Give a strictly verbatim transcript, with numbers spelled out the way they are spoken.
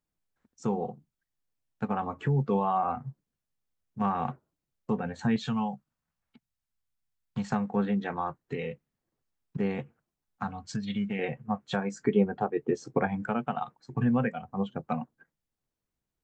そう。だからまあ京都は、まあ、そうだね、最初のに、三光神社回って、で、あの、辻利で抹茶アイスクリーム食べて、そこら辺からかな。そこら辺までかな。楽しかったの。